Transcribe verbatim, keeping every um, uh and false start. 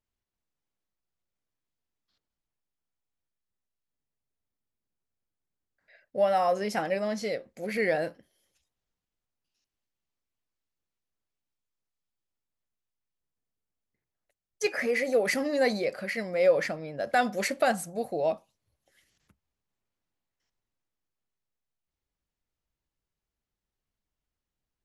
我脑子里想这个东西不是人。既可以是有生命的，也可是没有生命的，但不是半死不活。